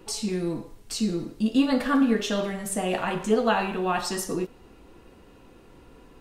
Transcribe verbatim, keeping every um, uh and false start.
to to even come to your children and say, I did allow you to watch this, but we